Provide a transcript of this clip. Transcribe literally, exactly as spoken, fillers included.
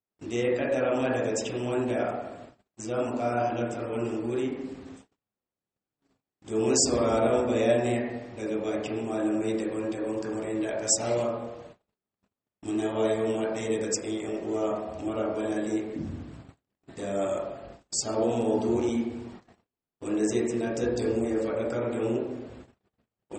da ya kaddara ma daga cikin wanda za mu kara halartar wannan guri domin sauraron bayani daga bakin malamai daban-daban kamar yadda aka saba. Muna wayo ma ɗaya daga cikin yan uwa mara balale da sabon maudu'i wanda zai tunatar da mu ya faɗakar da mu